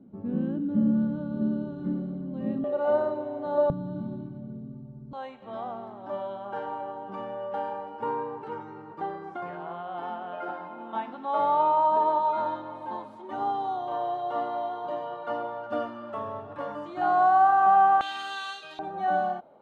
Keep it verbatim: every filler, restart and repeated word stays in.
que me lembram não leivar. Se a mãe de Nosso Senhor, se a minha